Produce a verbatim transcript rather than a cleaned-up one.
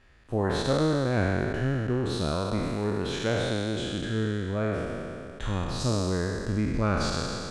For a stubborn man turned docile before the stresses returning life taught somewhere to be plastic.